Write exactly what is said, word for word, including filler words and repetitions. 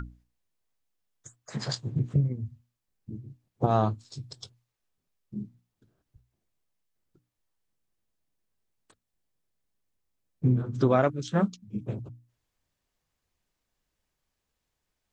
हाँ दोबारा पूछना।